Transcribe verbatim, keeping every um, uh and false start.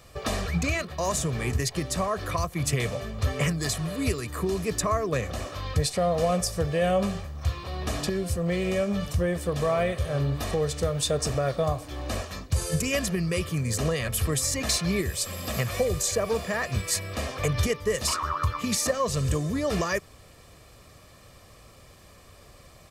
Dan also made this guitar coffee table and this really cool guitar lamp. We strum it once for dim, two for medium, three for bright, and four strum shuts it back off. Dan's been making these lamps for six years and holds several patents. And get this, he sells them to real live